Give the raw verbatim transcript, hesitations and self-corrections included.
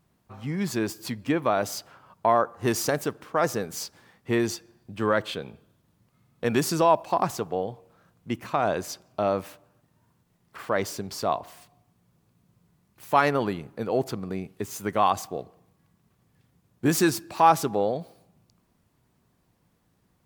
uses to give us our his sense of presence, his direction. And this is all possible because of Christ himself. Finally and ultimately, it's the gospel. This is possible